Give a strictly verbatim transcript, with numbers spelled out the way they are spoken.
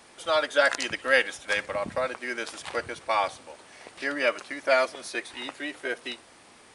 It's not exactly the greatest today, but I'll try to do this as quick as possible. Here we have a two thousand six E three fifty